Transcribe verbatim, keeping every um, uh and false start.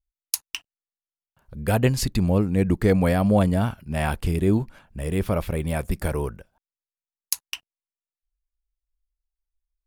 Garden City Mall nĩ nduka ĩmwe ya mwanya na ya kĩrĩu na ĩrĩ barabara-inĩ ya Thika Road.